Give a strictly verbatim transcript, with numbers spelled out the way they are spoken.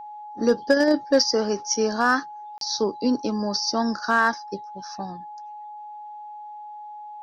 Le peuple se retira sous une émotion grave et profonde.